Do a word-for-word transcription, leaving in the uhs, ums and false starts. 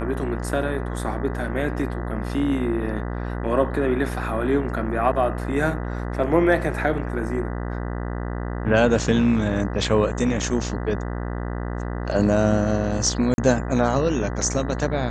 عربيتهم اتسرقت وصاحبتها ماتت، وكان في غراب كده بيلف حواليهم وكان بيعضعض فيها. فالمهم هي كانت حاجه بنت لذينه. لا ده فيلم انت شوقتني اشوفه كده. انا اسمه إيه ده، انا هقول لك اصلا بتابع